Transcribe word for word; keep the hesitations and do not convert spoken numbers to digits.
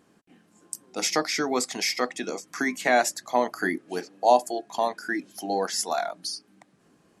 The structure was constructed of precast concrete with waffle concrete floor slabs.